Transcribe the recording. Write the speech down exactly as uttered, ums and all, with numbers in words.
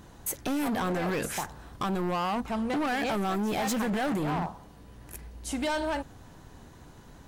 and on the roof, on the wall, or along the edge of a building. 주변 환